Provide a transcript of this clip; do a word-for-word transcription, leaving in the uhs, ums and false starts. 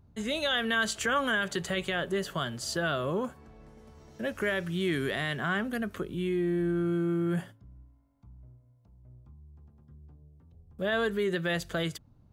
I think I'm now strong enough to take out this one, so I'm gonna grab you and I'm gonna put you... Where would be the best place to